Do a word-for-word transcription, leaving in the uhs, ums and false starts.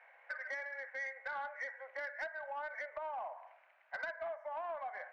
To get anything done is to get everyone involved. And that goes for all of you.